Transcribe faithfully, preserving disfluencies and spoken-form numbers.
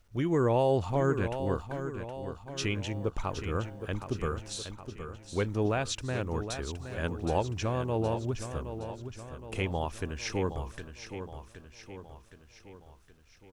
We were all hard we were at all work, hard at work changing the powder, changing the and, powder the births, and the births, when the last man or two, and Long John along with them, came off in a shore boat.